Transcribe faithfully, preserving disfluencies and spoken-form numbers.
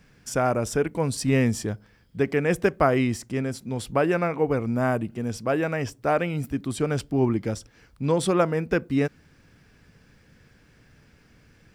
hacer conciencia de que en este país quienes nos vayan a gobernar y quienes vayan a estar en instituciones públicas no solamente piensan